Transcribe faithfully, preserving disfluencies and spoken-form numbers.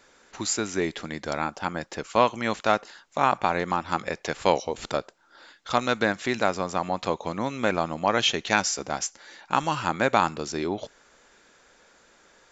پوست زیتونی دارند هم اتفاق میافتد و برای من هم اتفاق افتاد. خانم بنفیلد از آن زمان تا کنون ملانوما را شکست داده است، اما همه به اندازه او